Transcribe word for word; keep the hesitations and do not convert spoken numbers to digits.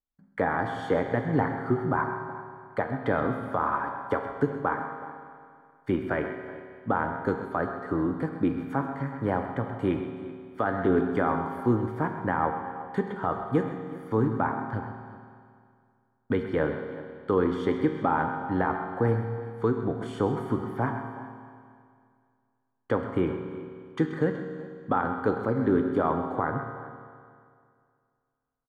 cả sẽ đánh lạc hướng bạn, cản trở và chọc tức bạn. Vì vậy, bạn cần phải thử các biện pháp khác nhau trong thiền và lựa chọn phương pháp nào thích hợp nhất với bản thân. Bây giờ, tôi sẽ giúp bạn làm quen với một số phương pháp. Trong thiền, trước hết, bạn cần phải lựa chọn khoảng